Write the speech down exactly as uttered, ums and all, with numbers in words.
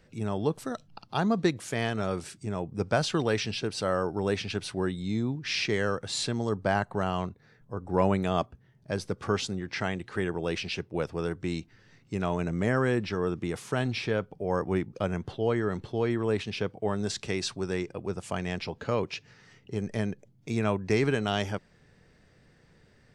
You know, look for, I'm a big fan of, you know, the best relationships are relationships where you share a similar background or growing up as the person you're trying to create a relationship with, whether it be, you know, in a marriage, or whether it be a friendship, or an employer-employee relationship, or in this case with a with a financial coach. And, and you know, David and I have